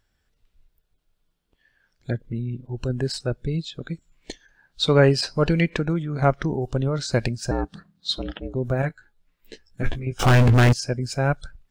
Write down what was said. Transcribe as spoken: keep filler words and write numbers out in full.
Let me open this web page. Okay, so guys, what you need to do, you have to open your settings app. So let me go back, let me find my settings app.